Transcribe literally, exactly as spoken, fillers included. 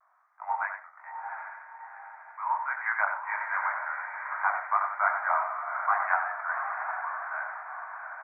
And we'll make it continue. We also hear about the duty that we're having fun in the back job, find out their dreams.